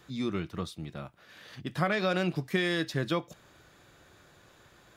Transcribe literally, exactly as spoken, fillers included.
이유를 들었습니다. 이 탄핵안은 국회 제적